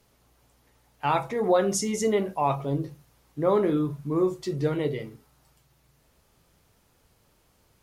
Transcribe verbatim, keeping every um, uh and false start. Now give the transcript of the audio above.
After one season in Auckland, Nonu moved to Dunedin.